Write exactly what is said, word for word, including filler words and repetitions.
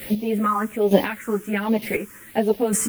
these molecules in actual geometry, as opposed to